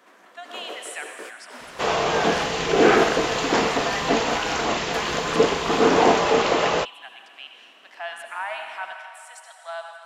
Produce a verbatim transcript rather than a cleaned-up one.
The game is several years old. It means nothing to me because I have a consistent love